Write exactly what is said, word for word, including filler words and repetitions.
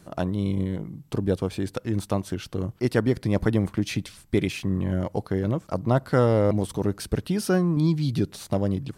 Они трубят во все инстанции, что эти объекты необходимо включить в перечень ОКНов. Однако Moscore экспертиза не видит оснований для